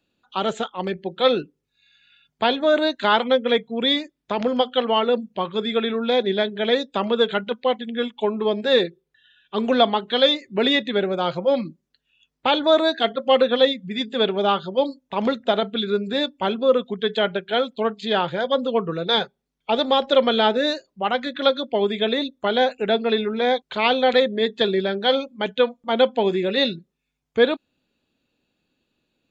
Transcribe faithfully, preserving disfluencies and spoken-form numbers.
அரச அமைப்புகள் பல்வேறு காரணங்களை கூறி தமிழ் மக்கள் வாழும் பகுதிகளில் உள்ள நிலங்களை தமது கட்டுப்பாட்டின் கீழ் கொண்டு வந்து அங்குள்ள மக்களை வெளியேற்றி வருவதாகவும் பல்வேறு கட்டுப்பாடுகளை விதித்து வருவதாகவும் தமிழ் தரப்பில் இருந்து பல்வேறு குற்றச்சாட்டுகள் தொடர்ச்சியாக வந்து கொண்டுள்ளன. அது மாத்திரமல்லாது வடக்கு கிழக்கு பகுதிகளில் பல இடங்களில் உள்ள கால்நடை மேய்ச்சல் நிலங்கள் மற்றும் வனப்பகுதிகளில் பெரும்